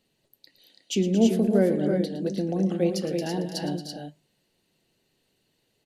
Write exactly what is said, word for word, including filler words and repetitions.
Due north of Rowland, within one crater diameter.